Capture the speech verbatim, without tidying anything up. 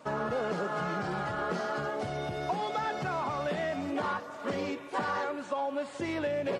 Oh, my darling, knock three times on the ceiling.